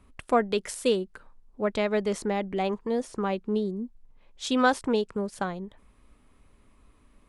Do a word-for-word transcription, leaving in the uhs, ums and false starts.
for Dick's sake, whatever this mad blankness might mean, she must make no sign.